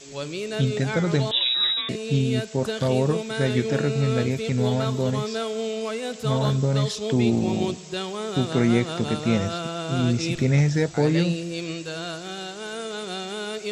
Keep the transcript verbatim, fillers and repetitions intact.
Inténtalo de y por favor, o sea, yo te recomendaría que no abandones, no abandones tu, tu proyecto que tienes. Y si tienes ese apoyo,